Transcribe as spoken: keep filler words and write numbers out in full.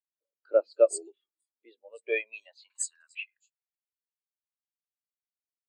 kraska olub. Biz bunu döymə ilə sintez eləmişik.